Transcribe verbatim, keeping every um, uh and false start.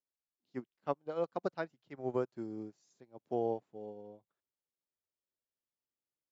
he would come. A couple of times he came over to Singapore for